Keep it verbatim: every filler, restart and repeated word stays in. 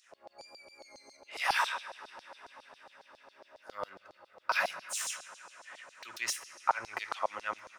Ja. Und eins. Du bist angekommen am